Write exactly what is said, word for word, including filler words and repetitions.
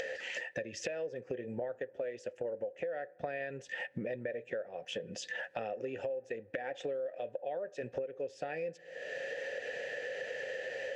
that he sells, including Marketplace, Affordable Care Act plans, and Medicare options. Uh, Lee holds a Bachelor of Arts in Political Science.